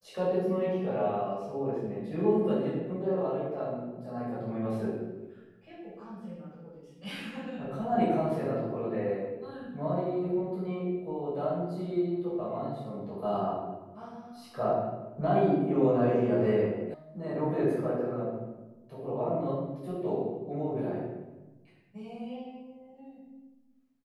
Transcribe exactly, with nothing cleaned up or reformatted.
地下鉄の駅から、そうですね、じゅうごふんかにじゅっぷんぐらいは歩いたんじゃないかと思います。結構閑静なとこですね。かなり閑静なところで、はい。周り、本当に、こう、団地とかマンションとかしあかないようなエリアで、ね、ロケで使われてるようなところがあるのってちょっと思うぐらい。あ、ええ、